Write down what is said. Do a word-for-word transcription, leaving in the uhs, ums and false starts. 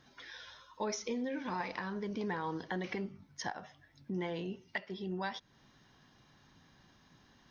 Oes unrhyw rai am fynd i mewn yn y gyntaf, neu ydy hi'n well